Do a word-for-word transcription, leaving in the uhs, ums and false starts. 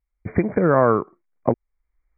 I think there are